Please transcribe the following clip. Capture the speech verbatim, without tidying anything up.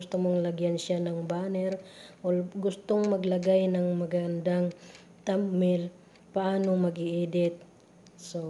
gusto mong lagyan siya ng banner o gustong maglagay ng magandang thumbnail, paano mag-i-edit. So,